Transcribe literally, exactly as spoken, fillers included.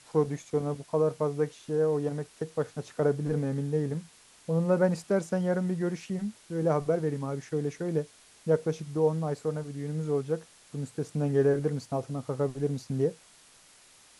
prodüksiyona, bu kadar fazla kişiye o yemek tek başına çıkarabilir mi emin değilim. Onunla ben istersen yarın bir görüşeyim. Böyle haber vereyim abi, şöyle şöyle. Yaklaşık bir on ay sonra bir düğünümüz olacak. Bunun üstesinden gelebilir misin, altından kalkabilir misin diye.